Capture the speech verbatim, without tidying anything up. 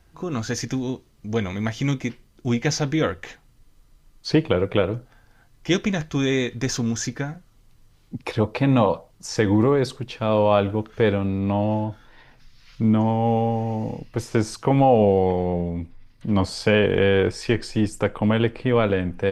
No sé si tú, bueno, me imagino que ubicas a Björk. Sí, claro, claro. ¿Qué opinas tú de, de su música? Creo que no. Seguro he escuchado algo, pero no, no, pues es como, no sé eh, si exista como el equivalente